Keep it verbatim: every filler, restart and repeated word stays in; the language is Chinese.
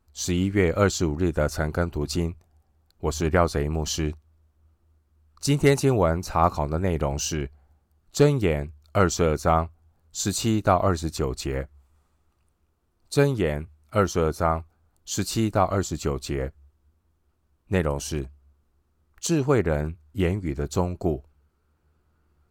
十一月二十五日的晨更读经，我是廖贼牧师。今天经文查考的内容是箴言二十二章十七到二十九节。箴言二十二章十七到二十九节，内容是智慧人言语的忠固。